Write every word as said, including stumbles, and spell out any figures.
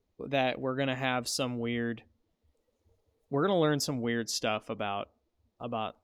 that we're going to have some weird, we're going to learn some weird stuff about, about